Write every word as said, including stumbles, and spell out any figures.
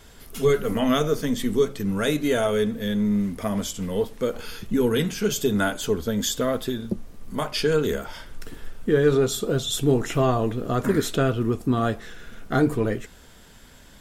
Worked, among other things, you've worked in radio in, in Palmerston North, but your interest in that sort of thing started much earlier. Yeah, as a, as a small child, I think it started with my uncle, actually.